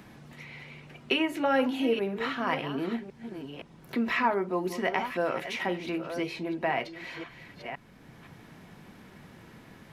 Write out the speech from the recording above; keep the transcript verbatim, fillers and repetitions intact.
Is lying here in pain comparable to the effort of changing position in bed?